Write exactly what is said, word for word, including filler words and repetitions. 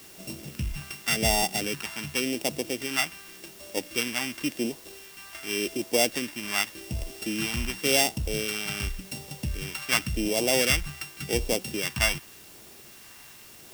a la, a la educación técnica profesional, obtenga un título eh, y pueda continuar, si bien desea, eh, eh, su actividad laboral o su actividad académica.